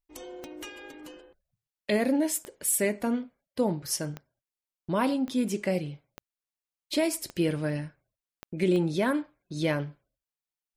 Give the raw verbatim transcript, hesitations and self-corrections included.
Эрнест Сеттон Томпсон. Маленькие дикари. Часть первая. Глиньян Ян.